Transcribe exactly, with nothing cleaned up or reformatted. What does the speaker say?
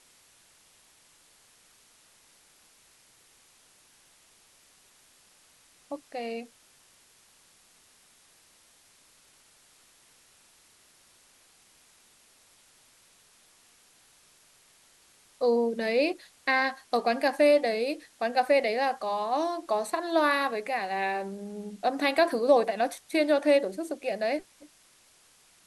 Ok. Ừ đấy, à ở quán cà phê đấy, quán cà phê đấy là có có sẵn loa với cả là ừm, âm thanh các thứ rồi, tại nó chuyên cho thuê tổ chức sự kiện đấy.